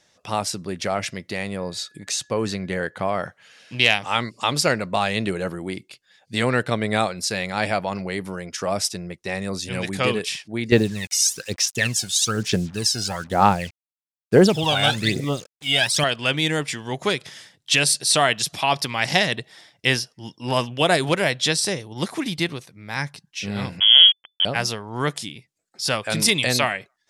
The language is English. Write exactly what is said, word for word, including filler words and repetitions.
possibly Josh McDaniels exposing Derek Carr. Yeah. I'm I'm starting to buy into it every week. The owner coming out and saying, I have unwavering trust in McDaniels. You and know, we coach. did it. We did an ex- extensive search, and this is our guy. There's a Hold plan on, B. Look, yeah, sorry. Let me interrupt you real quick. Just sorry, just popped in my head is l- what I what did I just say? Well, look what he did with Mac Jones mm. yep. as a rookie. So continue. And, and sorry.